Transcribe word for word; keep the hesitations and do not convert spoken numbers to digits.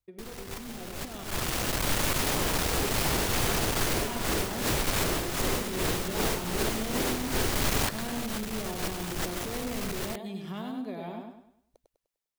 kandi abantu bakwebembera ihanga